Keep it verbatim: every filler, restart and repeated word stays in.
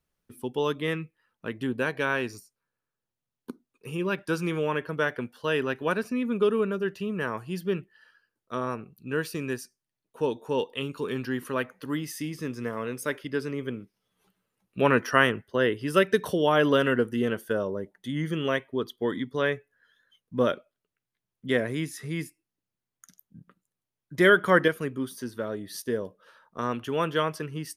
football again. Like, dude, that guy is he like doesn't even want to come back and play. Like, why doesn't he even go to another team now? He's been um, nursing this quote quote ankle injury for like three seasons now, and it's like he doesn't even want to try and play. He's like the Kawhi Leonard of the N F L. Like, do you even like what sport you play? But yeah, he's he's Derek Carr definitely boosts his value still. Um, Juwan Johnson, he's